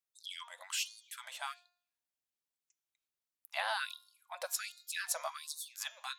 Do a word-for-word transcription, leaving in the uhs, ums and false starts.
Die Übergang schien für mich an. Ja, unterzeichnet seltsamerweise von Simba